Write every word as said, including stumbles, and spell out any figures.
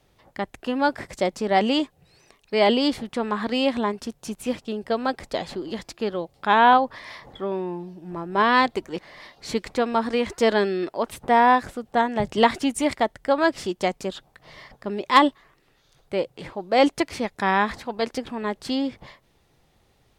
katkimak chachirali reali shuchomajrij lanchichitzij kinkamak cha'xu'yej chiki ru qaw ru mama' tik'iri xikchomaj riij chiran otz taj sutan laj chitzij katkamak xi'chach kami'al te jub'el chik xeqaj jub'el chik jun achij